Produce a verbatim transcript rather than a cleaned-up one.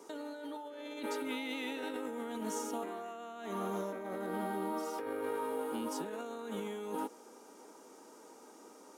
And wait here in the silence until you